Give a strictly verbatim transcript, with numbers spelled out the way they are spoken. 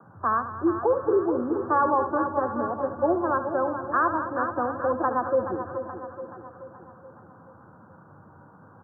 tá? E contribuir para o alcance das metas com relação à vacinação contra H P V.